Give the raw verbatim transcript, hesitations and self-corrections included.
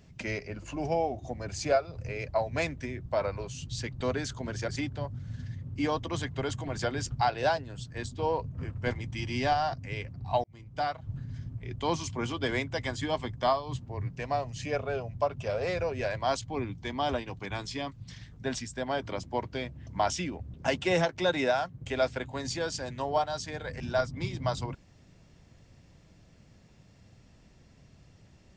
que el flujo comercial eh, aumente para los sectores comercialcito y otros sectores comerciales aledaños. Esto eh, permitiría eh, aumentar eh, todos sus procesos de venta que han sido afectados por el tema de un cierre de un parqueadero y además por el tema de la inoperancia del sistema de transporte masivo. Hay que dejar claridad que las frecuencias eh, no van a ser las mismas sobre